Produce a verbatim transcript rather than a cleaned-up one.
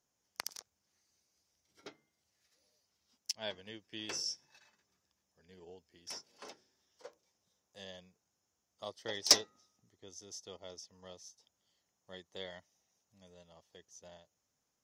I have a new piece, or new old piece, and I'll trace it because this still has some rust right there, and then I'll fix that.